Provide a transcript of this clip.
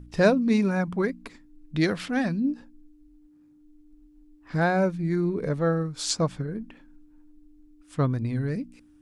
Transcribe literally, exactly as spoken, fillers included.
Tell me, Lampwick, dear friend, have you ever suffered from an earache?